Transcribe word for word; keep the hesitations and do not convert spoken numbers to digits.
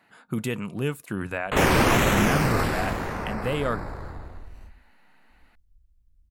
who didn't live through that remember that, and they are